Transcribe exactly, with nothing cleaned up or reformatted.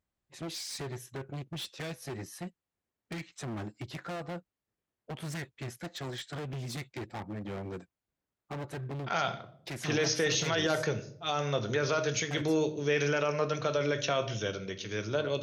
yetmiş serisi, dört bin yetmiş Ti serisi büyük ihtimalle iki K'da otuz F P S'te çalıştırabilecek diye tahmin ediyorum dedi. Ama tabii bunu PlayStation'a yakın. Anladım. Ya zaten çünkü evet. bu veriler anladığım kadarıyla kağıt üzerindeki veriler. O